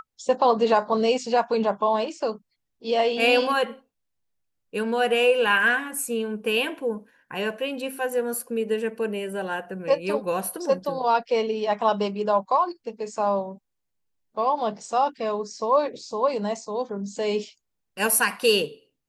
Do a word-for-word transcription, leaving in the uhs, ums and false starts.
Você falou de japonês, você já foi no Japão, é isso? E É, eu, aí, mor... eu morei lá, assim, um tempo, aí eu aprendi a fazer umas comidas japonesas lá você, também, e eu tu, gosto você muito. tomou aquele, aquela bebida alcoólica que o pessoal toma, que só, que é o so, soio, né? Sojo, não sei. É o saquê.